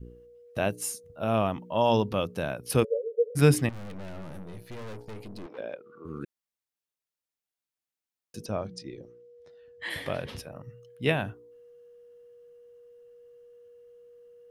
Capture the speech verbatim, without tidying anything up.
That's oh, I'm all about that. So, listening right now, and they feel like they can do that r to talk to you. But, um, yeah.